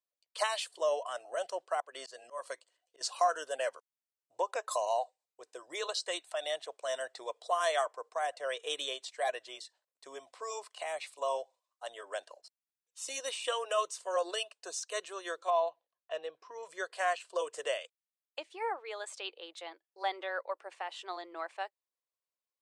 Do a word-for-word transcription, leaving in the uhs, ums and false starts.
Cash flow on rental properties in Norfolk is harder than ever. Book a call with the Real Estate Financial Planner to apply our proprietary eighty-eight strategies to improve cash flow on your rentals. See the show notes for a link to schedule your call and improve your cash flow today. If you're a real estate agent, lender, or professional in Norfolk,